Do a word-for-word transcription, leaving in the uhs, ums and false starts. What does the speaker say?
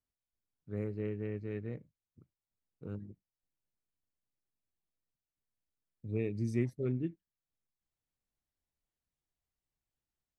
R, R, R, R, R. e, Ve Rize'yi söyledik.